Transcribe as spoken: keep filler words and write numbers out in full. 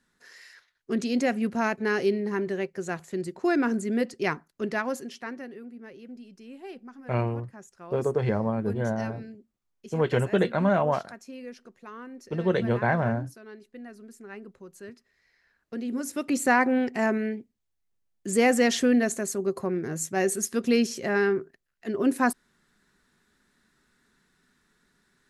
Und die InterviewpartnerInnen haben direkt gesagt, finden Sie cool, machen Sie mit. Ja, und daraus entstand dann irgendwie mal eben die Idee, hey, machen wir Ờ, einen Podcast tôi tôi draus. tôi hiểu mà kiểu như Und là ähm, ich nhưng mà habe trường nó das quyết also định lắm nie á ông groß ạ. strategisch geplant Tôi nó quyết äh, định nhiều cái mà. überlagern, sondern ich bin da so ein bisschen reingepurzelt. Und ich muss wirklich sagen, ähm, sehr, sehr schön, dass das so gekommen ist, weil es ist wirklich äh, ein unfassbar